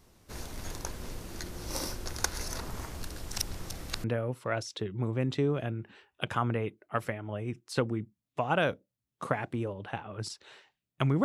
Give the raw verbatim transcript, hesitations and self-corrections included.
For us to move into and accommodate our family. So we bought a crappy old house, and we